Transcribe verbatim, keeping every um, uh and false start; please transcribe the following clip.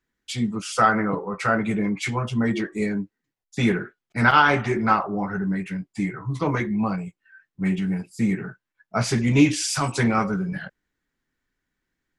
she was signing or trying to get in. She wanted to major in theater. And I did not want her to major in theater. Who's going to make money majoring in theater? I said, you need something other than that.